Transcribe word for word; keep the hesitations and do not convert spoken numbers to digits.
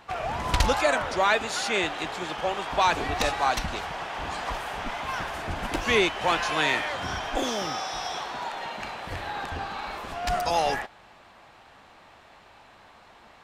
Look at him drive his shin into his opponent's body with that body kick. Big punch lands. Boom. Oh.